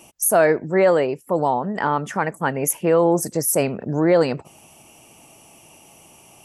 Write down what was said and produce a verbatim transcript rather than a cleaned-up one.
So really full on, um, trying to climb these hills. It just seemed really important.